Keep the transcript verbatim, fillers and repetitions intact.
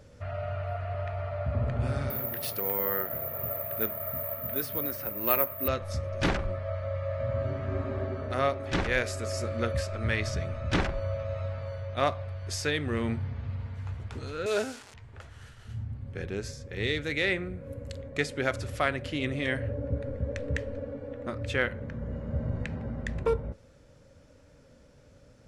Uh, which door? The this one has a lot of blood. Oh, yes, this looks amazing. Oh, same room. Uh, better save the game. Guess we have to find a key in here. Oh, chair. Boop.